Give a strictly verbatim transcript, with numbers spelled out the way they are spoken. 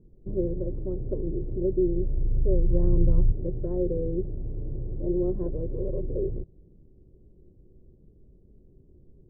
here like once a week, maybe to round off the Friday, and we'll have like a little date.